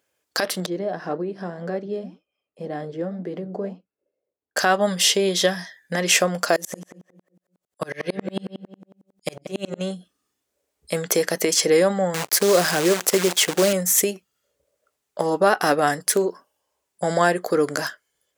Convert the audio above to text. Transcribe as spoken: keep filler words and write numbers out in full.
Katugire aha bwihanga rye erangi y'omubiri gwe kaaba omushaija narishi omukazi orurimi ediini emiteekateekere y'omuntu aha by'obutegyeki bw'ensi oba abantu omu arikuruga.